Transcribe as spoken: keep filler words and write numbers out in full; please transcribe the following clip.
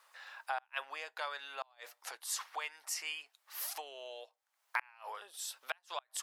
Uh, and we are going live for twenty-four hours. That's right,